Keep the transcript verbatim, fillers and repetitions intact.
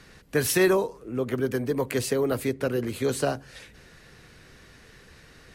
Tercero, lo que pretendemos que sea una fiesta religiosa